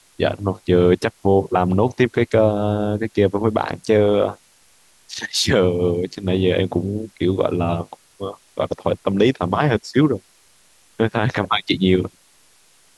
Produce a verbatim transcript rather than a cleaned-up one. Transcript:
Dạ nốt giờ chắc vô làm nốt tiếp cái cái, cái kia với mấy bạn chứ. Giờ chứ nãy giờ em cũng kiểu gọi là cũng, gọi là thoải, tâm lý thoải mái hơn xíu rồi. Nói thay cảm ơn chị nhiều.